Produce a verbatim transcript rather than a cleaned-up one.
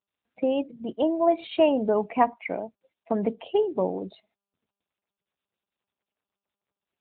said the English Chamber Orchestra from the keyboard.